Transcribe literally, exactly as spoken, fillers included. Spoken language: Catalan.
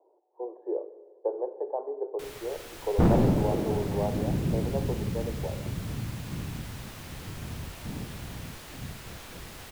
Funció. Permet fer canvis de posició i col·locar l'usuari o usuària en una posició adequada.